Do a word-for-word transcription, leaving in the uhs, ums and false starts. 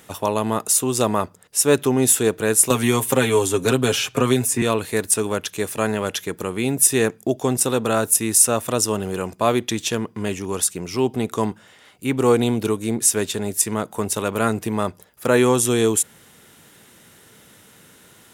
hvalama suzama. Svetu misu je predslavio fra Jozo Grbeš, provincijal Hercegovačke Franjevačke provincije, u koncelebraciji sa fra Zvonimirom Pavičićem, međugorskim župnikom i brojnim drugim svećenicima koncelebrantima. Fra Jozo je u